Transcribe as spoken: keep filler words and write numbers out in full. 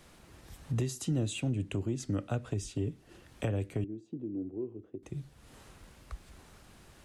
Destination du tourisme appréciée, elle accueille aussi de nombreux retraités.